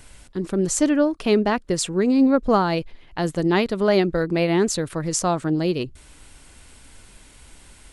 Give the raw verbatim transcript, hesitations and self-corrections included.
And from the citadel came back this ringing reply, as the knight of Leyenburg made answer for his sovereign lady.